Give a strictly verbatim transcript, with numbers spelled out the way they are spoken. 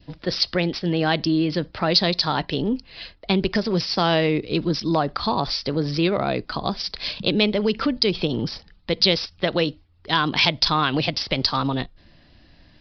the sprints and the ideas of prototyping, and because it was so, it was low cost, it was zero cost, it meant that we could do things, but just that we um, had time, we had to spend time on it.